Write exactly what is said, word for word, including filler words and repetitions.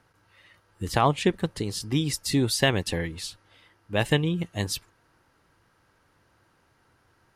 The township contains these two cemeteries: Bethany and Spring.